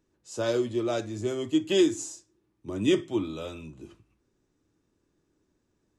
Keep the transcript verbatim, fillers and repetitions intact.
saiu de lá dizendo o que quis, manipulando.